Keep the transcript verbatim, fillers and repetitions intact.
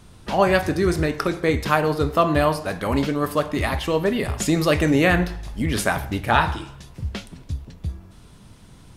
All you have to do is make clickbait titles and thumbnails that don't even reflect the actual video. Seems like in the end, you just have to be cocky.